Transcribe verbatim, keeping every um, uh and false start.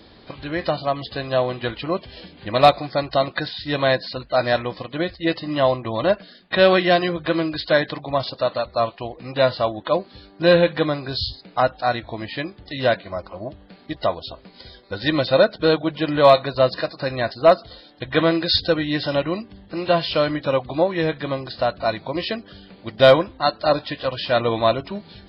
ፍርድ ቤት አስራ አምስተኛ ወንጀል ችሎት የመላኩን ፈንታን ክስ የማየት ስልጣን ያለው ፍርድ ቤት የትኛው እንደሆነ ከወያኔው ህገ መንግስታዊ ትርጉም አሰጣጥ አጣርቶ እንዲያሳውቀው ለህገ መንግስት አጣሪ ኮሚሽን ጥያቄ ማቅረቡ ይታወሳል። በዚህ መሰረት በጉጅሌው አገዛዝ ቀጥተኛ ትዕዛዝ ህገ መንግስት ተብዬ ሰነዱን እንዳሻው የሚተረጉመው የህገ መንግስት አጣሪ ኮሚሽን ጉዳዩን አጣርቼ ጨርሻለሁ በማለቱ